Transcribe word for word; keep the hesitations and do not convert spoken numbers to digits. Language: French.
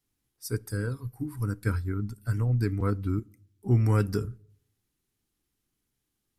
Cette ère couvre la période allant des mois de au mois d'.